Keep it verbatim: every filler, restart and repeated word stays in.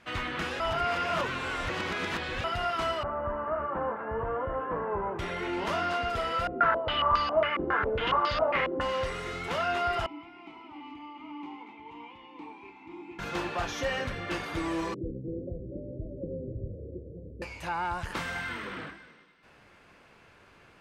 בשם בטח